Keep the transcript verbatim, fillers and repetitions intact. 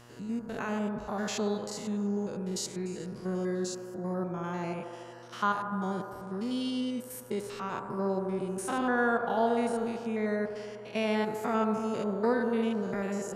But I'm partial to mystery and thrillers for my hot month reads. It's hot girl reading summer, always over here. And from the award-winning librettist